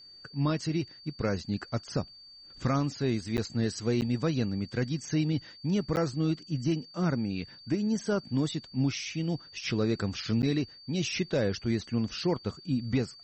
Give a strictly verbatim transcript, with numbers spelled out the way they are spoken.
к матери и праздник отца. Франция, известная своими военными традициями, не празднует и День армии, да и не соотносит мужчину с человеком в шинели, не считая, что если он в шортах и без